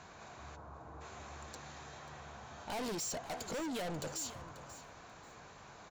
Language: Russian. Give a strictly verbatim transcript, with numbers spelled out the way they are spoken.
алиса открой яндекс